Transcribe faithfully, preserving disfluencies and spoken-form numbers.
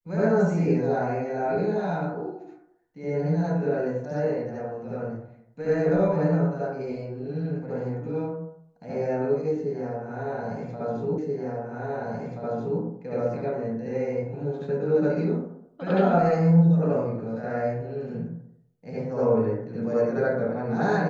Bueno, sí, o sea, en la vida, uf, tienes naturaleza de, de a montones. Pero bueno, también, por ejemplo, hay algo que se llama Esfazú, que básicamente es como un centro educativo, pero a la vez es un zoológico, o sea, es, un- es doble. El poder interactuar con animales